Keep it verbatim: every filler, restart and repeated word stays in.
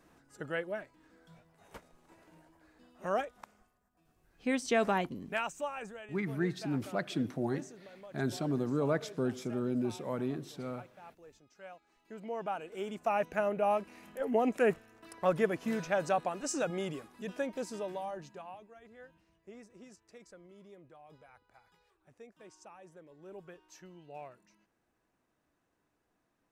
It's a great way. All right. Here's Joe Biden. Now slides ready. We've reached an inflection point, and some of the real experts that are in this audience. Uh, he was more about an eighty-five pound dog. And one thing I'll give a huge heads up on, this is a medium. You'd think this is a large dog right here. He's, he's takes a medium dog backpack. I think they size them a little bit too large.